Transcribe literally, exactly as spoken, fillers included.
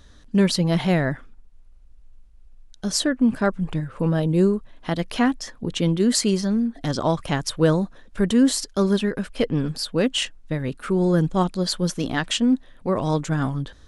Nursing a hare. A certain carpenter whom I knew had a cat which in due season, as all cats will, produced a litter of kittens, which, very cruel and thoughtless was the action, were all drowned.